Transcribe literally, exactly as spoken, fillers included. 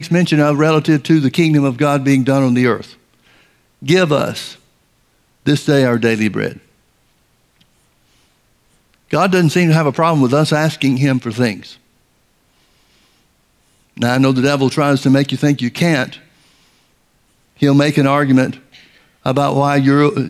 mention of relative to the kingdom of God being done on the earth. Give us this day our daily bread. God doesn't seem to have a problem with us asking him for things. Now, I know the devil tries to make you think you can't. He'll make an argument about why you're,